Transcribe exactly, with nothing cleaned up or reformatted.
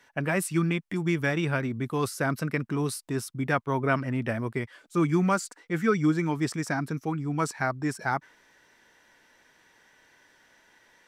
And guys, you need to be very hurry because Samsung can close this beta program anytime. Okay, so you must, if you're using obviously Samsung phone, you must have this app.